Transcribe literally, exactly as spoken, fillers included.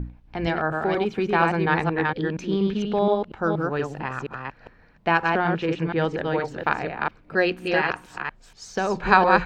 and there are forty-three thousand nine hundred eighteen people per voice app. That's from Jason Fields at Voice five. Great stats. So powerful.